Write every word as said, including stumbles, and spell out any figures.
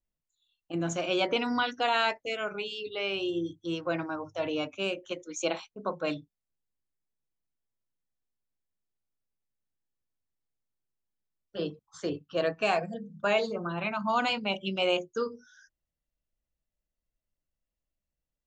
Entonces, ella tiene un mal carácter horrible y, y bueno, me gustaría que, que tú hicieras este papel. Sí, sí, quiero que hagas el papel de madre enojona y me, y me des tu,